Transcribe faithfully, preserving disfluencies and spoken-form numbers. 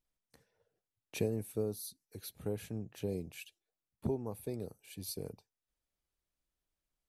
Jennifer's expression changed. "Pull my finger," she said.